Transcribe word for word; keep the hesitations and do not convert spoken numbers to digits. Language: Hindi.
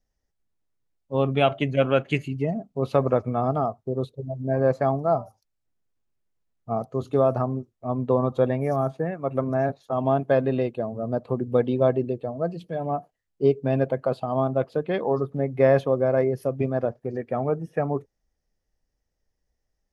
और भी आपकी जरूरत की चीजें वो सब रखना है ना। फिर उसके बाद मैं जैसे आऊंगा। हाँ, तो उसके बाद हम हम दोनों चलेंगे वहां से। मतलब मैं सामान पहले लेके आऊंगा, मैं थोड़ी बड़ी गाड़ी लेके आऊंगा जिसमें हम एक महीने तक का सामान रख सके, और उसमें गैस वगैरह ये सब भी मैं रख के लेके आऊंगा जिससे हम